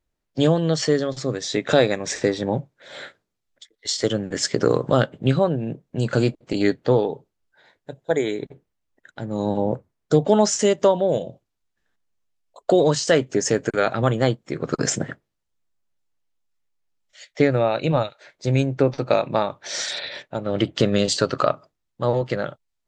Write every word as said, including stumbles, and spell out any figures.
日本の政治もそうですし、海外の政治もしてるんですけど、まあ、日本に限って言うと、やっぱり、あの、どこの政党も、ここを押したいっていう政党があまりないっていうことですね。っていうのは、今、自民党とか、まあ、あの、立憲民主党とか、まあ、大きな